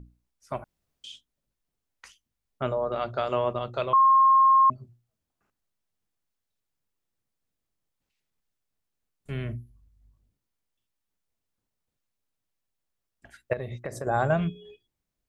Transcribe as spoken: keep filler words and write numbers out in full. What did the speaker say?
صح. على وضعك على وضعك على وضعك. امم في تاريخ كأس العالم.